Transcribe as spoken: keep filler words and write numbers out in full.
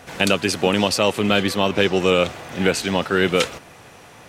end up disappointing myself and maybe some other people that are invested in my career. But